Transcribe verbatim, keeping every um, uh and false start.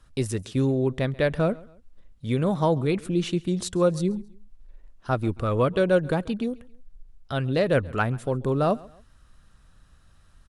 Is it you who tempted her? You know how gratefully she feels towards you. Have you perverted her gratitude and led her blindfold to love?